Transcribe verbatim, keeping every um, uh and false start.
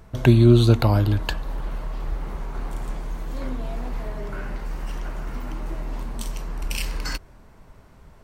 To use the toilet.